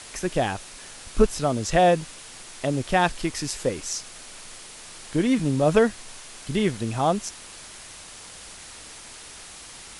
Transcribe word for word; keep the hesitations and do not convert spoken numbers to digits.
the calf, puts it on his head, and the calf kicks his face. "Good evening, Mother." "Good evening, Hans."